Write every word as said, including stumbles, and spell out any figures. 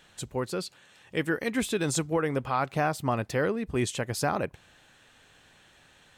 supports us. If you're interested in supporting the podcast monetarily, please check us out at